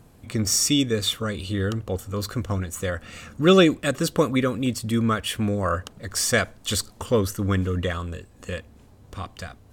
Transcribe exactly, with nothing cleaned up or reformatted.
You can see this right here, both of those components there. Really, at this point, we don't need to do much more except just close the window down that, that popped up.